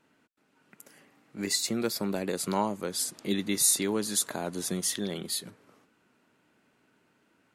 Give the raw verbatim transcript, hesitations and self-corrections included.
Vestindo as sandálias novas, ele desceu as escadas em silêncio.